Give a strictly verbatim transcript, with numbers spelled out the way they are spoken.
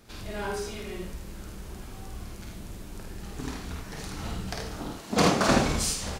And I'm Stephen.